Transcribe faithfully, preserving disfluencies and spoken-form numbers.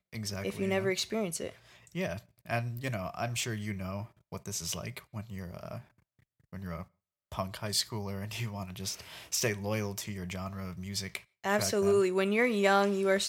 Exactly. If you yeah. never experience it. Yeah. And, you know, I'm sure you know what this is like when you're uh, when you're a punk high schooler and you want to just stay loyal to your genre of music. Absolutely. When you're young, you are